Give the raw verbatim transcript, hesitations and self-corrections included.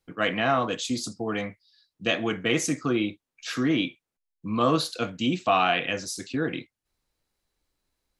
right now that she's supporting that would basically treat most of DeFi as a security.